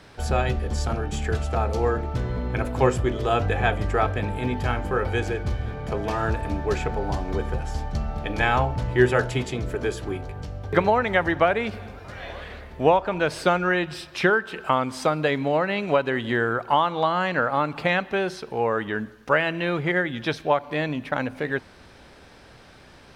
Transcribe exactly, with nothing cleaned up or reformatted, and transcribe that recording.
Site at sunridge church dot org, and of course we'd love to have you drop in anytime for a visit to learn and worship along with us. And now here's our teaching for this week. Good morning, everybody. Welcome to Sunridge Church on Sunday morning. Whether you're online or on campus or you're brand new here, you just walked in and you're trying to figure